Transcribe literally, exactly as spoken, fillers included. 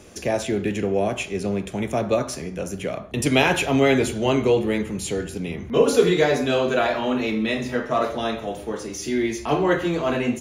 This Casio digital watch is only twenty-five bucks and it does the job. And to match, I'm wearing this one gold ring from Serge the Name. Most of you guys know that I own a men's hair product line called Forte Series. I'm working on an